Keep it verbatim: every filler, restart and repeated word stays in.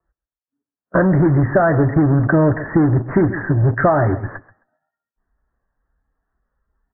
And he decided he would go to see the chiefs of the tribes.